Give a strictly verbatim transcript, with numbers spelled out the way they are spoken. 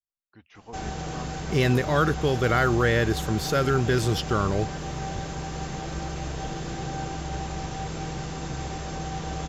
And the article that I read is from Southern Business Journal.